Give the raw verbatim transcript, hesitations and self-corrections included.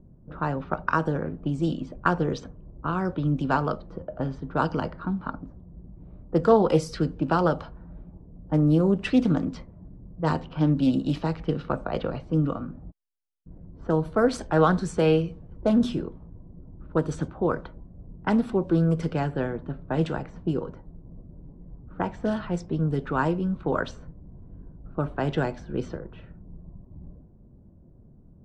trial for other disease. Others are being developed as drug-like compounds. The goal is to develop a new treatment that can be effective for Fragile syndrome. So first, I want to say thank you for the support and for bringing together the Fragile X field. FRAXA has been the driving force for Fragile X research.